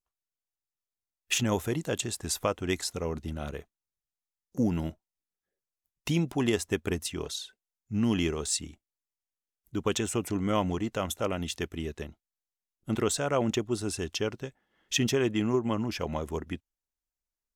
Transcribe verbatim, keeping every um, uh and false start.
Și ne-a oferit aceste sfaturi extraordinare. unu. Timpul este prețios, nu-l irosi. După ce soțul meu a murit, am stat la niște prieteni. Într-o seară au început să se certe și în cele din urmă nu și-au mai vorbit.